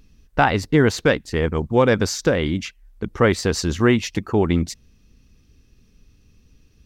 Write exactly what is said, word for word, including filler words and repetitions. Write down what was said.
That is irrespective of whatever stage the process has reached according to